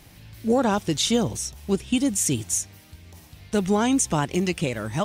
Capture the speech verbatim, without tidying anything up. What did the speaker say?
Ward off the chills with heated seats. The blind spot indicator helps